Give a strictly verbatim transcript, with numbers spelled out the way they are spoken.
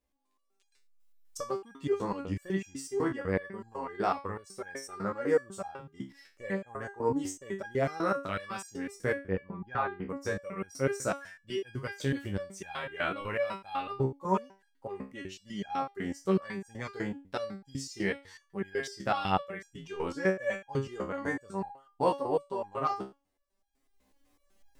Ciao a tutti, io sono oggi felicissimo di avere con noi la professoressa Anna Maria Rusaldi, che è un'economista italiana tra le massime esperte mondiali, mi consente la professoressa di educazione finanziaria, laureata alla Bocconi con un P H D a Princeton, ha insegnato in tantissime università prestigiose e oggi io veramente sono molto molto onorato